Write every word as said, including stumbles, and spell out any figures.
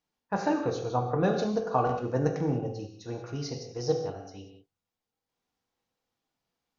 Her focus was on promoting the college within the community to increase its visibility.